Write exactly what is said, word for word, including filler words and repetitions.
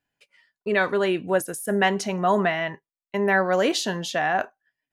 you know, it really was a cementing moment in their relationship.